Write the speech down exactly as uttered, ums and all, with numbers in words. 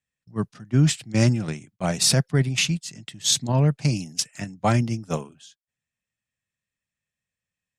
were produced manually by separating sheets into smaller panes and binding those.